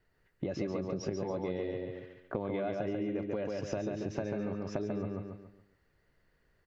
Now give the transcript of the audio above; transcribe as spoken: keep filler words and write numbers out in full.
Y así, pues, entonces como que, como que vas ahí y después se salen, se salen unos, salen unos.